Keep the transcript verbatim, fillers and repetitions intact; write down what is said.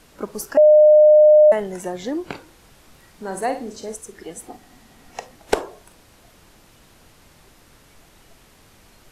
Пропускаем специальный зажим на задней части кресла.